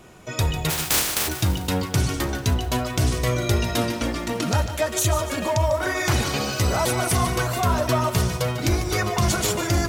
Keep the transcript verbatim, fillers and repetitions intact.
Накачал ты горы разнообразных файлов и не можешь выбрать.